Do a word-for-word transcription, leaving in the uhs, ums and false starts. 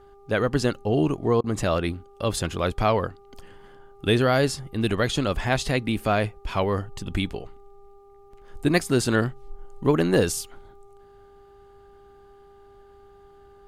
that represent old world mentality of centralized power. Laser eyes in the direction of hashtag DeFi power to the people. The next listener wrote in this.